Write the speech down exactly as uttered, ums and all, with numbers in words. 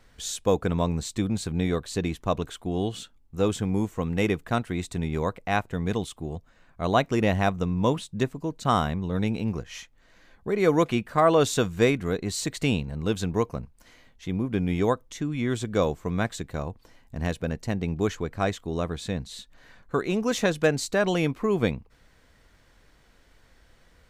Spoken among the students of New York City's public schools, those who move from native countries to New York after middle school are likely to have the most difficult time learning English. Radio rookie Carla Saavedra is sixteen and lives in Brooklyn. She moved to New York two years ago from Mexico and has been attending Bushwick High School ever since. Her English has been steadily improving.